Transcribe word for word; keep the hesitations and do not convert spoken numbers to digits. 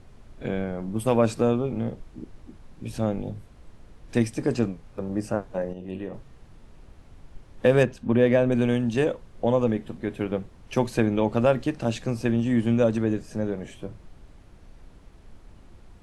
Ee, bu savaşlarda ne? Bir saniye. Teksti kaçırdım. Bir saniye geliyor. Evet, buraya gelmeden önce ona da mektup götürdüm. Çok sevindi o kadar ki taşkın sevinci yüzünde acı belirtisine dönüştü.